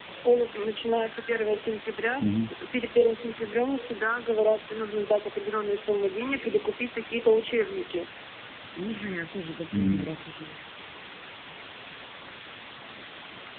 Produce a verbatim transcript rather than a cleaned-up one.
Начиная с первого сентября, mm-hmm. перед первым сентябрем всегда говорят, что нужно дать определенную сумму денег или купить какие-то учебники. Можно я тоже mm-hmm.